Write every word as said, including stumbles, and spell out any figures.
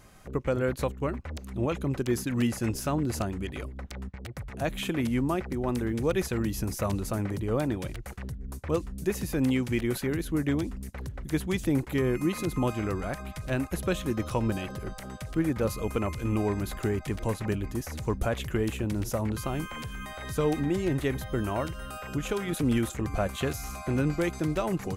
Propellerhead Software, and welcome to this recent sound design video. Actually, you might be wondering, what is a recent sound design video anyway? Well, this is a new video series we're doing, because we think uh, Reason's modular rack, and especially the combinator, really does open up enormous creative possibilities for patch creation and sound design. So me and James Bernard will show you some useful patches and then break them down for